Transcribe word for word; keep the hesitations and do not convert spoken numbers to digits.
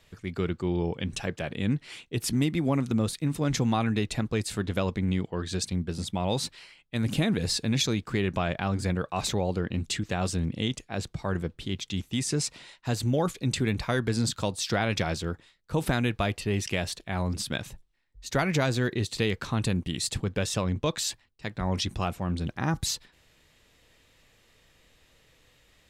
go to Google and type that in. It's maybe one of the most influential modern day templates for developing new or existing business models. And the canvas, initially created by Alexander Osterwalder in two thousand eight as part of a PhD thesis, has morphed into an entire business called Strategyzer, co-founded by today's guest, Alan Smith. Strategyzer is today a content beast with best-selling books, technology platforms, and apps.